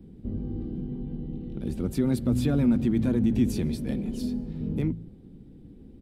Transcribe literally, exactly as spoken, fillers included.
L'estrazione spaziale è un'attività redditizia, Miss Daniels. E...